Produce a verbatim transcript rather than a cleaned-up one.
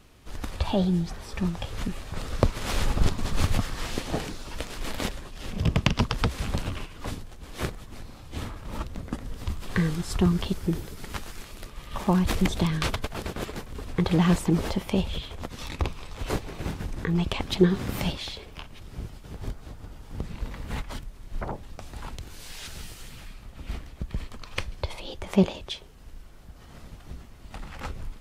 tames the storm kitten. And the storm kitten quietens down and allows them to fish, and they catch enough fish to feed the village